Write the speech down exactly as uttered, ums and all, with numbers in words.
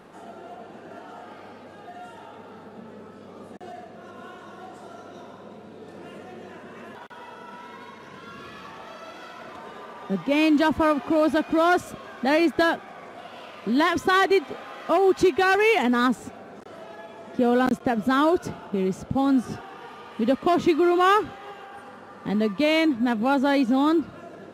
Again, Jafarov cross across. There is the left-sided Ouchigari, and as Keolan steps out, he responds with a Koshiguruma. And again, Navraza is on.